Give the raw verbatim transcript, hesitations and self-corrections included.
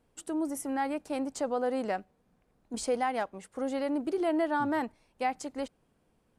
Konuştuğumuz isimler ya kendi çabalarıyla bir şeyler yapmış, projelerini birilerine rağmen gerçekleştirmiş